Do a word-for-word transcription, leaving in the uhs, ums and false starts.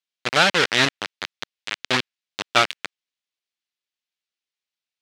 latter